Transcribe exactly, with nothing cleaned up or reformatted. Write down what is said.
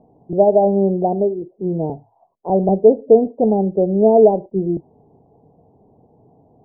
va venir la medicina al mateix temps que mantenia l'activitat.